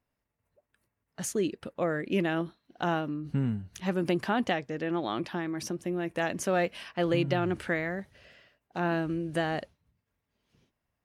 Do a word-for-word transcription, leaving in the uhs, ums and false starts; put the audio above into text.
asleep or, you know, um, hmm. haven't been contacted in a long time or something like that. And so I, I laid hmm. down a prayer um, that